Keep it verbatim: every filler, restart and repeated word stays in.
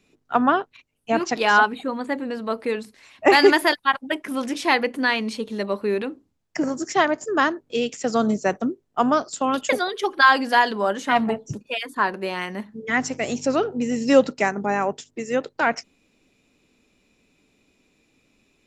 Ama Yok yapacak bir şey ya, bir yok. şey olmaz, hepimiz bakıyoruz. Ben de mesela arada Kızılcık Şerbeti'ne aynı şekilde bakıyorum. Kızılcık Şerbeti'ni ben ilk sezon izledim. Ama sonra İlk çok sezonu çok daha güzeldi bu arada. Şu an bu, evet, bu şeye sardı yani. gerçekten ilk sezon biz izliyorduk yani bayağı oturup izliyorduk da artık